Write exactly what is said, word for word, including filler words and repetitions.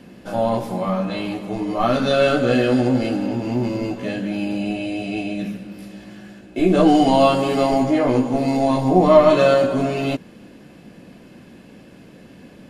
أخاف عليكم عذاب يوم كبير إلى الله مرجعكم وهو على كل